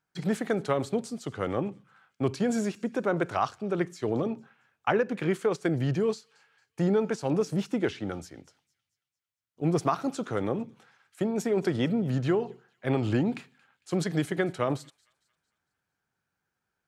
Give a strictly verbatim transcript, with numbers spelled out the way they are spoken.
Significant Terms nutzen zu können, notieren Sie sich bitte beim Betrachten der Lektionen alle Begriffe aus den Videos, die Ihnen besonders wichtig erschienen sind. Um das machen zu können, finden Sie unter jedem Video einen Link zum Significant Terms